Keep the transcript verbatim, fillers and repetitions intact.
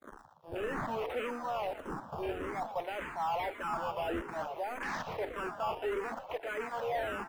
नहीं पूछूंगा अपना सारा कारोबारी खर्चा सफलतापूर्वक चुकाई हो गया है।